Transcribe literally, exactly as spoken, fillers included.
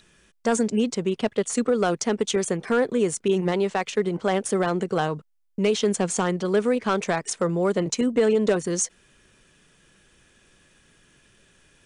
Doesn't need to be kept at super low temperatures and currently is being manufactured in plants around the globe. Nations have signed delivery contracts for more than two billion doses.